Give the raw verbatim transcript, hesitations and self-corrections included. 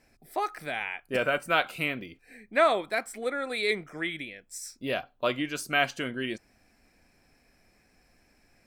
Fuck that. Yeah, that's not candy. No, that's literally ingredients. Yeah, like you just smash two ingredients.